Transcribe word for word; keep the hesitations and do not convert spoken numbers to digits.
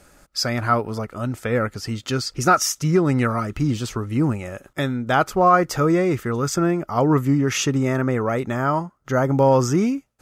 saying how it was like unfair because he's just, he's not stealing your I P, he's just reviewing it. And that's why, Toei, if you're listening, I'll review your shitty anime right now, Dragon Ball Z.